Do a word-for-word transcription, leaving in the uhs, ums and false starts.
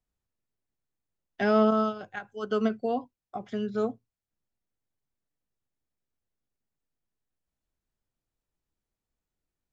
अ, आप वो दो मेरे को, ऑप्शन दो।